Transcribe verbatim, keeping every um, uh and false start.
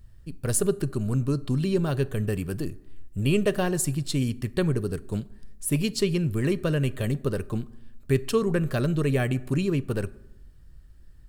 பிரசவத்துக்கு முன்பு துல்லியமாக கண்டறிவது நீண்டகால சிகிச்சையை திட்டமிடுவதற்கும் சிகிச்சையின் விளைபலனை கணிப்பதற்கும் பெற்றோருடன் கலந்துரையாடி புரிய வைப்பதற்கும்